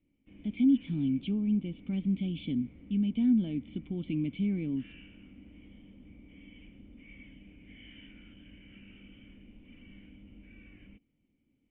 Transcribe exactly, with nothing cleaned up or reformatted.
At any time during this presentation, you may download supporting materials.